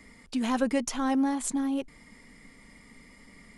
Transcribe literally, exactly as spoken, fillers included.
Do you have a good time last night?